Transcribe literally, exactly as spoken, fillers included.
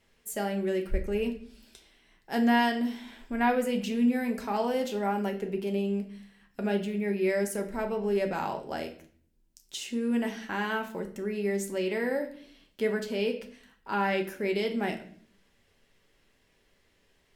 selling really quickly. And then when I was a junior in college, around like the beginning of my junior year, so probably about like two and a half or three years later, give or take, I created my